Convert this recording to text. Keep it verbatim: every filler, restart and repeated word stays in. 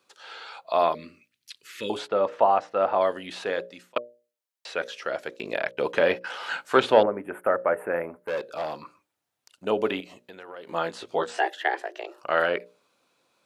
um, FOSTA, FOSTA, however you say it, the Sex Trafficking Act, okay? First of all, let me just start by saying that um, nobody in their right mind supports sex trafficking, all right?